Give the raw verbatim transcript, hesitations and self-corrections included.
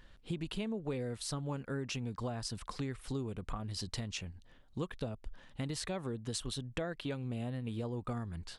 He became aware of someone urging a glass of clear fluid upon his attention, looked up, and discovered this was a dark young man in a yellow garment.